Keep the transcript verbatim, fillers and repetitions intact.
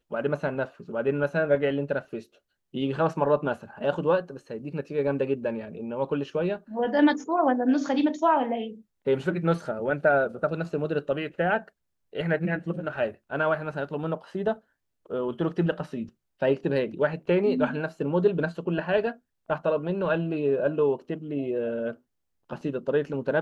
وبعدين مثلا نفذ، وبعدين مثلا راجع اللي انت نفذته، يجي خمس مرات مثلا، هياخد وقت بس هيديك نتيجه جامده جدا. يعني ان هو كل شويه. هو ده مدفوع ولا النسخه دي مدفوعه ولا ايه؟ هي مش فكره نسخه، هو انت بتاخد نفس الموديل الطبيعي بتاعك. احنا اتنين هنطلب منه حاجه، انا واحد مثلا هيطلب منه قصيده، قلت له اكتب لي قصيده فهيكتبها لي. واحد تاني راح لنفس الموديل بنفس كل حاجه، راح طلب منه قال لي قال له اكتب لي قصيده طريقه المتنبي